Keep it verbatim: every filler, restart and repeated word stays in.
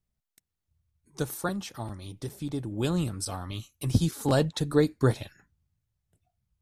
The French army defeated William's army and he fled to Great Britain.